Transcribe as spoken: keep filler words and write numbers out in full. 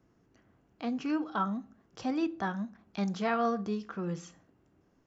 Andrew Ang Kelly Tang and Gerald De Cruz